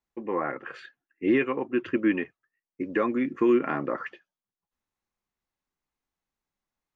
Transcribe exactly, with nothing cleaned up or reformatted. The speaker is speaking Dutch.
Bewaarders, heren op de tribune, ik dank u voor uw aandacht.